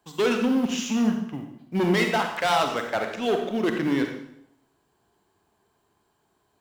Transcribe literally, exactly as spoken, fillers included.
Os dois num surto, no meio da casa, cara. Que loucura que não ia.